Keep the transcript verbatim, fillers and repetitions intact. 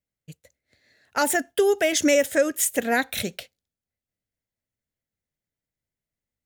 Also du bist mir viel zu dreckig.